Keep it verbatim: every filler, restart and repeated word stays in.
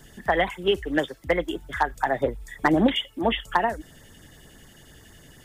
صلاحيات المجلس البلدي اتخاذ القرار هذا، معناها مش مش قرار